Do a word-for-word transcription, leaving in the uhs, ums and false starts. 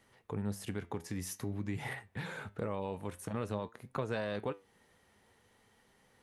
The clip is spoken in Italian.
con i nostri percorsi di studi, però forse non lo so, che cos'è, qual